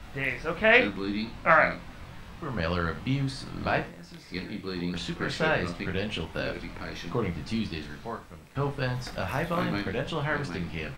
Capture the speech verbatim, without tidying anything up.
days, okay? Still bleeding? Alright. For mailer abuse, bypasses, get me bleeding, supersized credential theft. According to Tuesday's report from CoFence, a high-volume credential harvesting camp